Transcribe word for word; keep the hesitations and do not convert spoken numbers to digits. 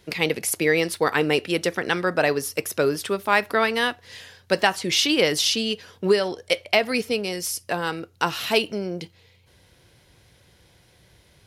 kind of experience where I might be a different number, but I was exposed to a five growing up. But that's who she is. She will, everything is um, a heightened